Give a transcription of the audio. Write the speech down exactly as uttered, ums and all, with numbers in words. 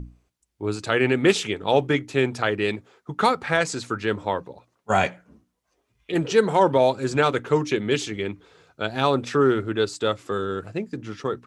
was a tight end at Michigan, all Big Ten tight end, who caught passes for Jim Harbaugh. Right. And Jim Harbaugh is now the coach at Michigan. Uh, Alan True, who does stuff for, I think, the Detroit